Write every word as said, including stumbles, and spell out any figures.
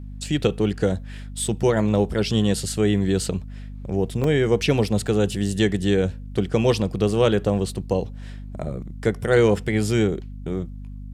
кроссфита, только с упором на упражнения со своим весом. Вот. Ну и вообще, можно сказать, везде, где только можно, куда звали, там выступал. Как правило, в призы